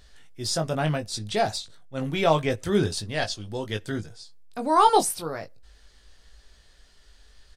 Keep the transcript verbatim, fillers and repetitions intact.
is something I might suggest when we all get through this. And yes, we will get through this. And we're almost through it.